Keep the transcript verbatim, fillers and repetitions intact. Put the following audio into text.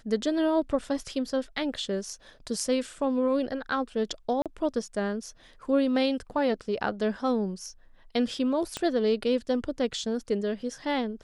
The general professed himself anxious to save from ruin and outrage all Protestants who remained quietly at their homes, and he most readily gave them protection tender his hand.